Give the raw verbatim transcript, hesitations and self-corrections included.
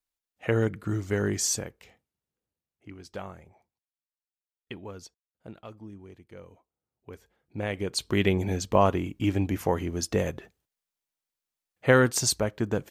Herod grew very sick. He was dying. It was an ugly way to go, with maggots breeding in his body even before he was dead. Herod suspected that